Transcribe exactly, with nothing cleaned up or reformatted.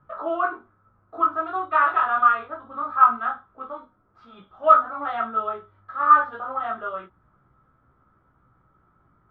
คุณคุณจะไม่ต้องการหน้ากากอนามัยถ้าคุณต้องทำนะคุณต้องฉีดพ่นทั้งโรงแรมเลยฆ่าเชื้อทั้งโรงแรมเลย